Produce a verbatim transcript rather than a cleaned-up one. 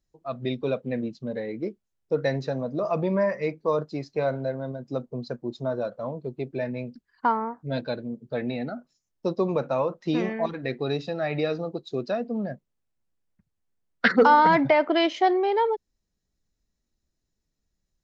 अब बिल्कुल अपने बीच में रहेगी। तो टेंशन मत लो। अभी मैं एक और चीज के अंदर में मतलब तुमसे पूछना चाहता हूँ, क्योंकि प्लानिंग हाँ। में कर, करनी है ना। तो तुम बताओ, थीम हम्म। और डेकोरेशन आइडियाज में कुछ सोचा है तुमने? आ डेकोरेशन में ना